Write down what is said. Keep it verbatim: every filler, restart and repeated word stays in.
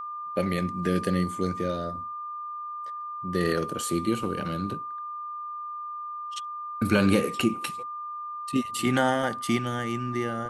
También debe tener influencia de otros sitios, obviamente. En plan, que, que- que- sí, China, China, India.